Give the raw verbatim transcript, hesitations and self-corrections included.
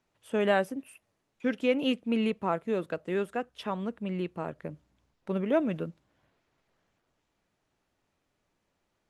Söylersin. Türkiye'nin ilk milli parkı Yozgat'ta. Yozgat Çamlık Milli Parkı. Bunu biliyor muydun?